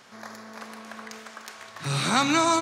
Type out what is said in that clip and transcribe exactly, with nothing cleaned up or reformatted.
I'm not